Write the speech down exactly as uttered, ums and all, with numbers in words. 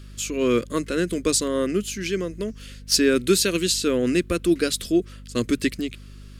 sur euh, internet. On passe à un autre sujet maintenant, c'est euh, deux services en hépato-gastro, c'est un peu technique.